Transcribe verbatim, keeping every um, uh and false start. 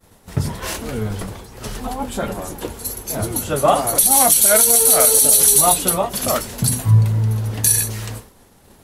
Mała przerwa. Nie. Przerwa? Mała przerwa, tak, tak. Mała przerwa? Tak.